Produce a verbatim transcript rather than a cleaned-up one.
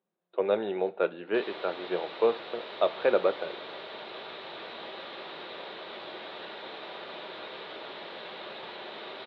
Ton ami Montalivet est arrivé en poste après la bataille.